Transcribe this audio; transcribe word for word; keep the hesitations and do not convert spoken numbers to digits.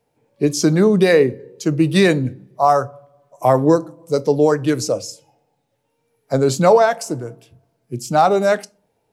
It's a new day to begin our, our work that the Lord gives us. And there's no accident. It's not an accident.